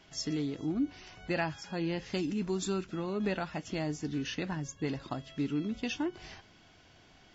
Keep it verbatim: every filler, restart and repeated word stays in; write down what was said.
وسیله اون درخت‌های خیلی بزرگ رو به راحتی از ریشه و از دل خاک بیرون می‌کشن